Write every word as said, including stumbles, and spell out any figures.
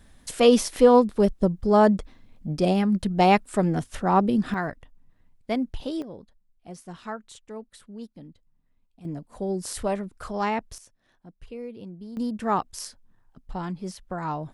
face filled with the blood dammed back from the throbbing heart, then paled as the heart strokes weakened, and the cold sweat of collapse appeared in beady drops upon his brow.